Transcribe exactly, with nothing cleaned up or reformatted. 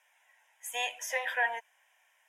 Sie synchronisiert